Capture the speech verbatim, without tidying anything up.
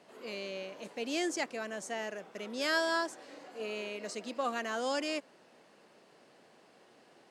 eh, experiencias que van a ser premiadas, eh, los equipos ganadores.